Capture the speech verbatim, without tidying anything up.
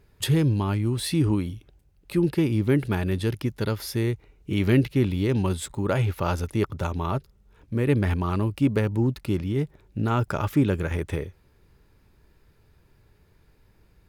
مجھے مایوسی ہوئی کیونکہ ایونٹ مینیجر کی طرف سے ایونٹ کے لیے مذکورہ حفاظتی اقدامات میرے مہمانوں کی بہبود کے لیے ناکافی لگ رہے تھے۔